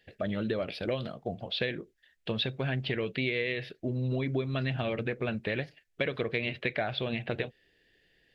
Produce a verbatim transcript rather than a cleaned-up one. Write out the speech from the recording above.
Español de Barcelona, con Joselu. Entonces, pues Ancelotti es un muy buen manejador de planteles, pero creo que en este caso, en esta temporada,